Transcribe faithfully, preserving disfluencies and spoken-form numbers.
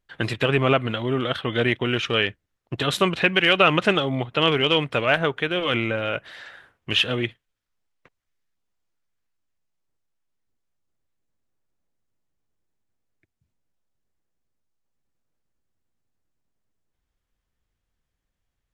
انت بتاخدي ملعب من اوله لاخره جري كل شويه؟ انت اصلا بتحبي الرياضه عامه او مهتمه بالرياضه ومتابعاها وكده، ولا مش قوي؟